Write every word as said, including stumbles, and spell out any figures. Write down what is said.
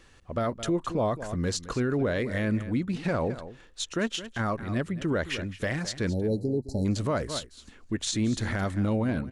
About two o'clock the mist cleared away, and we beheld, stretched out in every direction, vast and irregular plains of ice, which seemed to have no end.